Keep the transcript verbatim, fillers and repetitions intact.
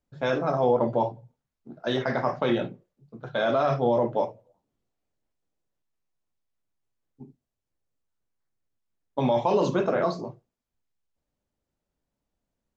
تخيلها هو رباها. أي حاجة حرفيا تتخيلها هو رباها. هو ما هو خلص بيطري أصلا.